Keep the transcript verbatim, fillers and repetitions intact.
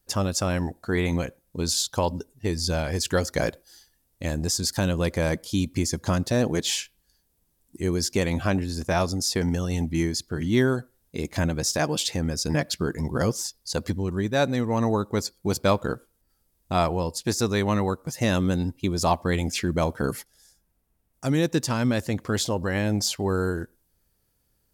ton of time creating what was called his uh, his growth guide. And this is kind of like a key piece of content, which it was getting hundreds of thousands to a million views per year. It kind of established him as an expert in growth. So people would read that and they would want to work with, with Bell Curve. Uh, well, specifically, they want to work with him, and he was operating through Bell Curve. I mean, at the time, I think personal brands were